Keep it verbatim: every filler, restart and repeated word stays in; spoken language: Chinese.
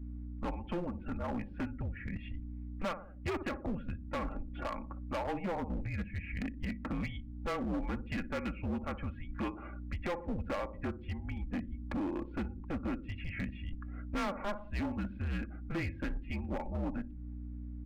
那我们中文称它为深度学习。那要讲故事当然很长，然后要努力的去学也可以。但我们简单的说，它就是一个比较复杂、比较精密的一个深这个机器学习。那它使用的是类神经网络的